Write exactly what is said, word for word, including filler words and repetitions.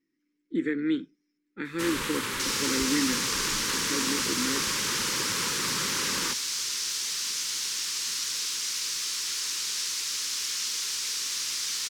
Even me, I hadn't thought of a women to help me with medicine.